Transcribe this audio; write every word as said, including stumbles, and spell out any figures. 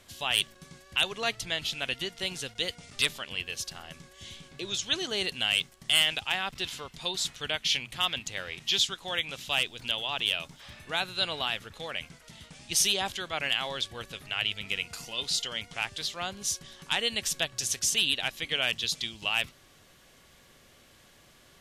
fight, I would like to mention that I did things a bit differently this time. It was really late at night, and I opted for post-production commentary, just recording the fight with no audio, rather than a live recording. You see, after about an hour's worth of not even getting close during practice runs, I didn't expect to succeed. I figured I'd just do live